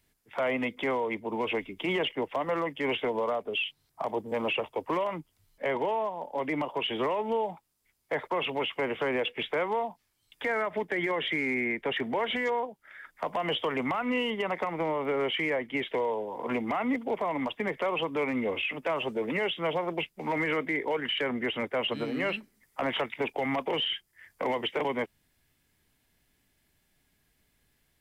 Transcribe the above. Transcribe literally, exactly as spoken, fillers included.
θα είναι και ο Υπουργός ο Κικίλιας και ο Φάμελο, ο κύριος Θεοδωράτος από την Ένωση Αυτοπλών. Εγώ, ο Δήμαρχος της Ρόδου, εκπρόσωπος της Περιφέρειας πιστεύω, και αφού τελειώσει το συμπόσιο θα πάμε στο λιμάνι για να κάνουμε την οδοδοσία εκεί στο λιμάνι που θα ονομαστεί Νεκτάριος Αντωνιός. Ο Νεκτάριος Αντωνιός είναι ένας άνθρωπος που νομίζω ότι όλοι ξέρουν ποιος είναι ο Νεκτάριος Αντωνιός, mm-hmm. ανεξαρτήτως κόμματος. Εγώ πιστεύω ότι